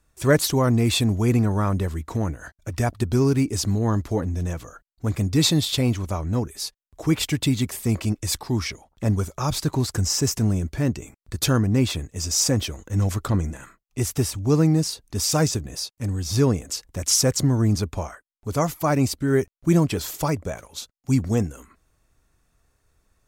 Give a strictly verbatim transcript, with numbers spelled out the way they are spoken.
Threats to our nation waiting around every corner. Adaptability is more important than ever. When conditions change without notice, quick strategic thinking is crucial. And with obstacles consistently impending, determination is essential in overcoming them. It's this willingness, decisiveness, and resilience that sets Marines apart. With our fighting spirit, we don't just fight battles, we win them.